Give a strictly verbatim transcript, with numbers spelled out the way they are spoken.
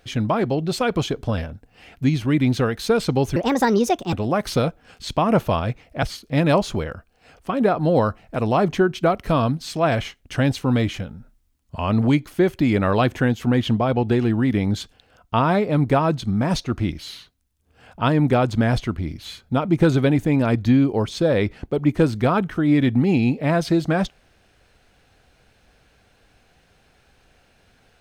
Bible Discipleship Plan. These readings are accessible through Amazon Music and Alexa, Spotify, and elsewhere. Find out more at alivechurch.com slash transformation. On week fifty in our Life Transformation Bible Daily Readings, I am God's masterpiece. I am God's masterpiece, not because of anything I do or say, but because God created me as His masterpiece.